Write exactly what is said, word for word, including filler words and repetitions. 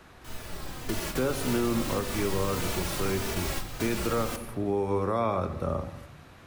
Its best known archaeological site is Pedra Furada.